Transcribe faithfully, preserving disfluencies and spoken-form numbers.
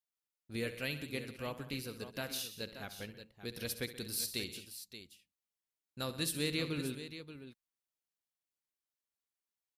We are trying to get the properties of the touch that happened with respect to the stage. Now this variable will